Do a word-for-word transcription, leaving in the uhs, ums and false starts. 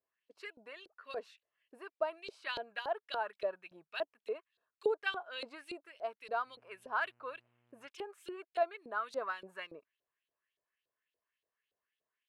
مےٚ چھ دل خۄش ز پننہ شاندار کارکردگی پتہٕ تہ کوتاہ عاجزی تہٕ احترامک اظہار کوٚر زٹھین سۭتۍ تمہ نوجوان زنہِ۔